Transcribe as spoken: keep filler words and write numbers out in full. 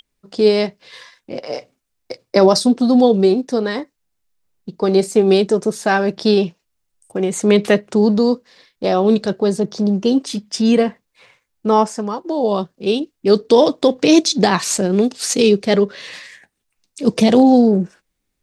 Porque é é é o assunto do momento, né, e conhecimento tu sabe que conhecimento é tudo, é a única coisa que ninguém te tira. Nossa, é uma boa, hein. Eu tô tô perdidaça, não sei, eu quero eu quero